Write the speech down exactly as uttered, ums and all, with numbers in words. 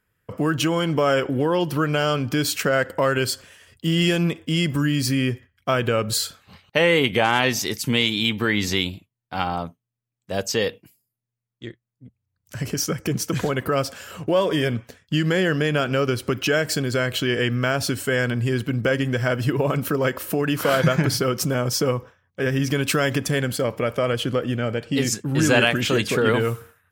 We're joined by world-renowned diss track artist Ian E. Breezy iDubbbz. Hey guys, it's me, E. Breezy. Uh, that's it. You're... I guess that gets the point across. Well, Ian, you may or may not know this, but Jackson is actually a massive fan, and he has been begging to have you on for like forty-five episodes now. So yeah, he's going to try and contain himself, but I thought I should let you know that he is, really is that appreciates actually true? What you do.